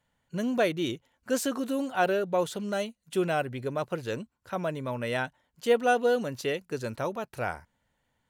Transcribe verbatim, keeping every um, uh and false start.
नोंबायदि गोसोगुदुं आरो बावसोमनाय जुनार बिगोमाफोरजों खामानि मावनाया जेब्लाबो मोनसे गोजोनथाव बाथ्रा।